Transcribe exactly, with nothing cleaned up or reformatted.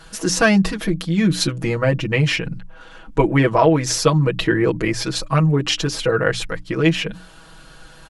It's the scientific use of the imagination, but we have always some material basis on which to start our speculation.